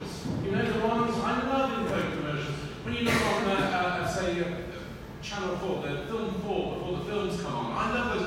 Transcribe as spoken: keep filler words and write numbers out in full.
You know the ones I love in phone commercials. When you look on, uh, uh, say, uh, Channel four, the Film four, before the films come on, I love those